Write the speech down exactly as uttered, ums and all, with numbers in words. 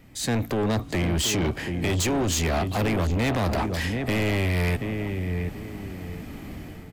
戦闘になっている州、えジョージアあるいはネバダ、えー